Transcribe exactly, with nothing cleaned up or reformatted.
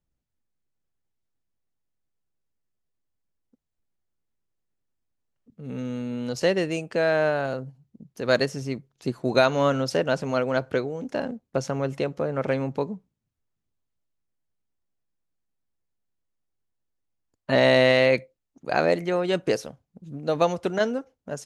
Mm, no sé, te tinca, ¿te parece si, si jugamos, no sé, nos hacemos algunas preguntas, pasamos el tiempo y nos reímos un poco? Eh, a ver, yo, yo empiezo. ¿Nos vamos turnando? Así